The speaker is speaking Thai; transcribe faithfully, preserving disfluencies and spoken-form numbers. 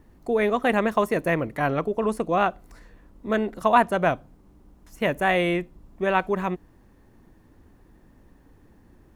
กูเองก็เคยทำให้เขาเสียใจเหมือนกันแล้วกูก็รู้สึกว่ามันเขาอาจจะแบบเสียใจเวลากูทำ